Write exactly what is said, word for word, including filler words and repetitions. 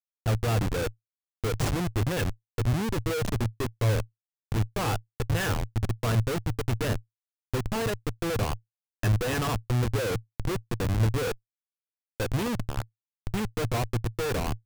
how God he was. So it seemed to him that he knew the girl should be big bold. He thought that now he could find no such again. So he tied up the sword off and ran off from the road, and hid them in the woods. But meantime, he took off with the sword off,